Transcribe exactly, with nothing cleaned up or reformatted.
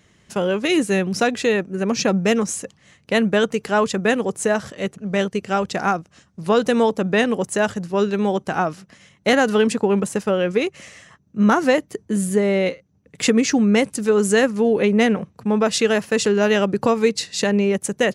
הרביעי זה מושג שזה מה שהבן עושה. כן, ברטי קראוץ' הבן רוצח את ברטי קראוץ' האב. וולדמורט הבן רוצח את וולדמורט האב. אלה הדברים שקורים בספר הרביעי. מוות זה כשמישהו מת ועוזב והוא איננו, כמו בשיר היפה של דליה רביקוביץ' שאני אצטט.